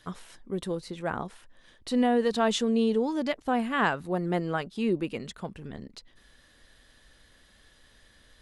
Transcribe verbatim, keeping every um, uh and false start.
retorted Ralph, to know that I shall need all the depth I have when men like you begin to compliment.